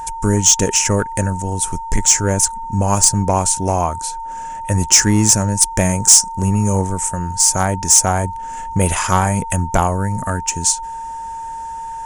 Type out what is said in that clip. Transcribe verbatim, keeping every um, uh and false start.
bridged at short intervals with picturesque moss-embossed logs, and the trees on its banks, leaning over from side to side, made high and bowering arches.